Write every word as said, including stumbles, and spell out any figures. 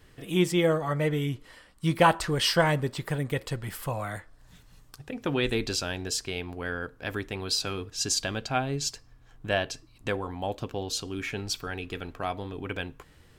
easier, or maybe you got to a shrine that you couldn't get to before? I think the way they designed this game, where everything was so systematized that there were multiple solutions for any given problem, it would have been